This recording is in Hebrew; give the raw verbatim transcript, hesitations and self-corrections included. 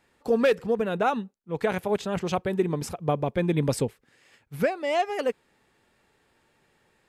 עומד כמו בן אדם, לוקח לפחות שניים שלושה פנדלים בפנדלים בסוף. ומעבר ל...